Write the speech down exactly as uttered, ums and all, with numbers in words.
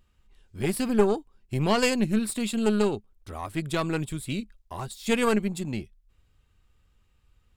వేసవిలో Himalayan hill స్టేషన్లలో traffic జామ్లను చూసి ఆశ్చర్యమనిపించింది.